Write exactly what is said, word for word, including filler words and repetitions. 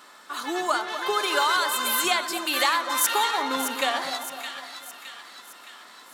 A rua, curiosos e admirados como nunca.